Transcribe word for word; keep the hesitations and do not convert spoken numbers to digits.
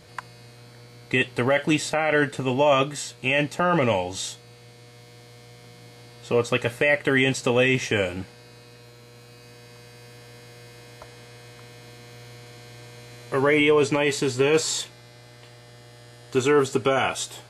get directly soldered to the lugs and terminals. So it's like a factory installation. A radio as nice as this deserves the best.